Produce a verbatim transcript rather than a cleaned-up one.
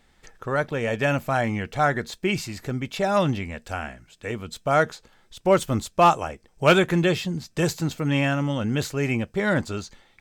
Correctly identifying your target species can be challenging at times. David Sparks, Sportsman Spotlight. Weather conditions, distance from the animal, and misleading appearances